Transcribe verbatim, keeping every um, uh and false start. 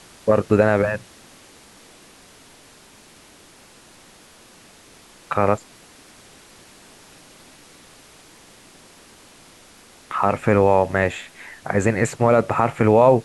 برضه ده نبات. خلاص. حرف الواو ماشي. عايزين اسم ولد بحرف الواو.